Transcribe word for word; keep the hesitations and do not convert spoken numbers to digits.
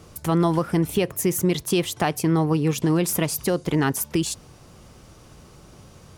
Новых инфекций и смертей в штате Новый Южный Уэльс растет тринадцать тысяч.